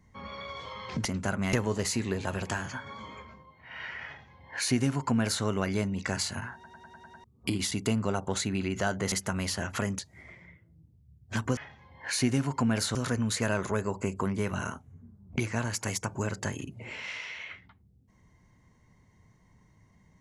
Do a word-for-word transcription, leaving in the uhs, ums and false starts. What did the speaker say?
Sentarme a... Debo decirle la verdad. Si debo comer solo allí en mi casa, y si tengo la posibilidad de esta mesa, friends, la puedo... Si debo comer solo, renunciar al ruego que conlleva llegar hasta esta puerta y...